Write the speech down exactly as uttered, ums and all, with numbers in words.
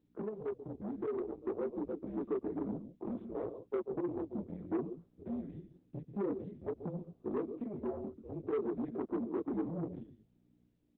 ಇತ್ಯಾದಿ ಮತ್ತು ವ್ಯಕ್ತಿಗಳು ಇಂತಹ